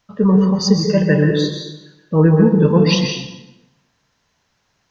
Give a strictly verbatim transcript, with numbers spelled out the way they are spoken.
département français du Calvados, dans le bourg de Ranchy.